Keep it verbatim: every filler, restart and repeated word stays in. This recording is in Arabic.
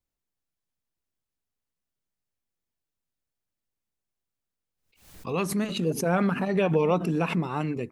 خلاص ماشي، بس اهم حاجه بهارات اللحمه عندك.